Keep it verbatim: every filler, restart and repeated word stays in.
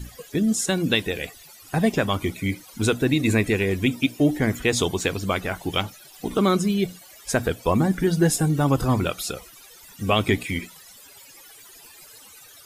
Une scène d'intérêt. Avec la banque Q, vous obtenez des intérêts élevés et aucun frais sur vos services bancaires courants. Autrement dit, ça fait pas mal plus de scènes dans votre enveloppe, ça. Banque Q.